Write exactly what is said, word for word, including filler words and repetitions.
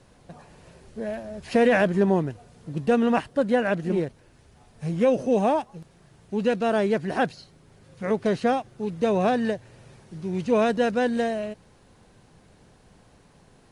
في شارع عبد المؤمن قدام المحطة ديال عبد المؤمن، هي وخوها، ودابا راه هي في الحبس في عكاشة، وداوها دوجوها دابا